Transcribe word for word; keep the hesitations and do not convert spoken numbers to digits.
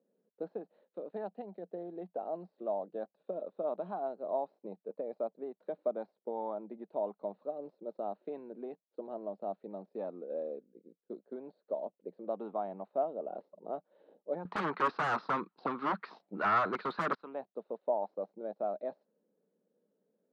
Precis, för, för jag tänker att det är lite anslaget för, för det här avsnittet. Det är så att vi träffades på en digital konferens med så här Finlit som handlar om så här finansiell eh, kunskap, liksom, där du var en av föreläsarna. Och jag tänker så här som, som vuxna, liksom, så är det så lätt att förfasas, nu vet så här,